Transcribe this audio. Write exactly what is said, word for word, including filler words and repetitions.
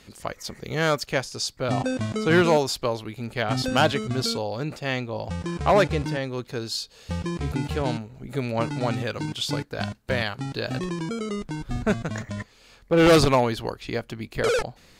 Fight something. Yeah, let's cast a spell. So here's all the spells we can cast. Magic Missile, Entangle. I like Entangle because you can kill them. You can one, one hit them just like that. Bam, dead. But it doesn't always work. So you have to be careful.